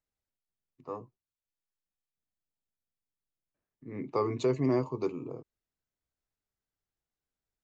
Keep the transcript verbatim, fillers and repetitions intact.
طب مم، طب انت شايف مين هياخد ال...